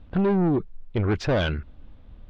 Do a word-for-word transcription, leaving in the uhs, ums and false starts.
Pnu, in return,